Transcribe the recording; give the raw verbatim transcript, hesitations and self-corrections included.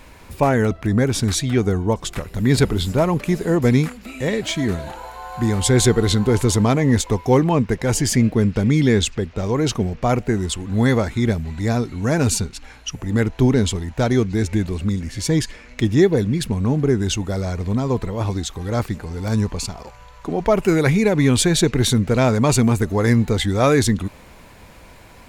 Fire, el primer sencillo de Rockstar. También se presentaron Keith Urban y Ed Sheeran. Beyoncé se presentó esta semana en Estocolmo ante casi cincuenta mil espectadores como parte de su nueva gira mundial Renaissance, su primer tour en solitario desde dos mil dieciséis, que lleva el mismo nombre de su galardonado trabajo discográfico del año pasado. Como parte de la gira, Beyoncé se presentará además en más de cuarenta ciudades, incluyendo